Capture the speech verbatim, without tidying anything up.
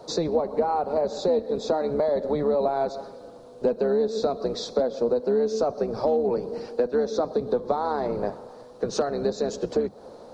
see what God has said concerning marriage, we realize that there is something special, that there is something holy, that there is something divine concerning this institution.